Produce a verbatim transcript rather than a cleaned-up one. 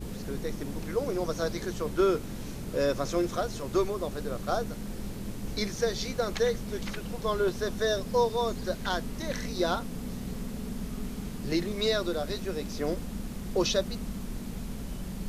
parce que le texte est beaucoup plus long, mais nous on va s'arrêter que sur deux, euh, enfin sur une phrase, sur deux mots en fait de la phrase. Il s'agit d'un texte qui se trouve dans le Sefer Orot HaTechia, les lumières de la résurrection, au chapitre